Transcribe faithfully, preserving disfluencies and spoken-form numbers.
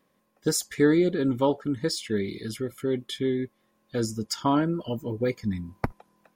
This period in Vulcan history is referred to as the Time of Awakening.